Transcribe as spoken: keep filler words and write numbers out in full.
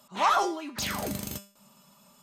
Holy